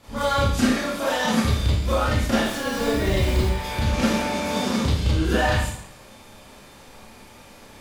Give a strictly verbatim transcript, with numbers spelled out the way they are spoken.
Run too fast, but it's faster than me. Let's